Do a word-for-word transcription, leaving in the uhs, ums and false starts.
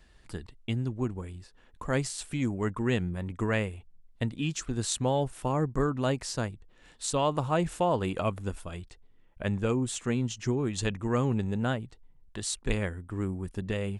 In the woodways, Christ's few were grim and grey, and each with a small, far bird-like sight saw the high folly of the fight. And though strange joys had grown in the night, despair grew with the day.